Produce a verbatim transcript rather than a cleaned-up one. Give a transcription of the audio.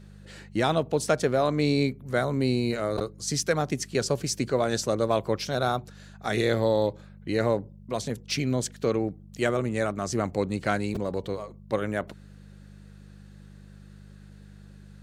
Jano v podstate veľmi, veľmi systematicky a sofistikovane sledoval Kočnera a jeho, jeho vlastne činnosť, ktorú ja veľmi nerad nazývam podnikaním, lebo to pre mňa